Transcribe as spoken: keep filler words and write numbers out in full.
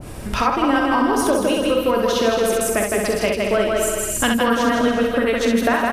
popping up almost a week before the show was expected to take place. Unfortunately, with predictions that